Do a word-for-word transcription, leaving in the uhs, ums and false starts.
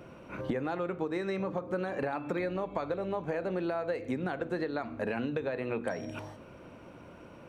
എന്നാൽ ഒരു പുതിയ നിയമഭക്തന് രാത്രിയെന്നോ പകലെന്നോ ഭേദമില്ലാതെ ഇന്ന് അടുത്ത് ചെല്ലാം രണ്ട് കാര്യങ്ങൾക്കായി.